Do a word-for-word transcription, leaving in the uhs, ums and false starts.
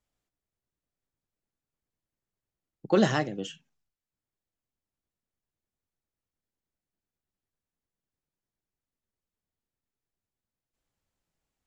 كل حاجه يا باشا.